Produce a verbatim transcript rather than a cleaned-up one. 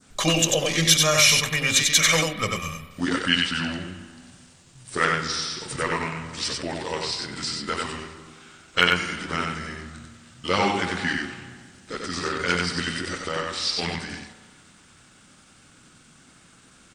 called on the international community to help Lebanon. We appeal to you, friends of Lebanon, to support us in this endeavor and in demanding loud and clear that Israel ends military attacks on the